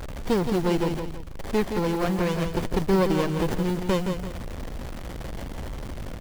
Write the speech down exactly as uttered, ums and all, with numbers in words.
Still he waited, fearfully wondering at the stability of this new thing.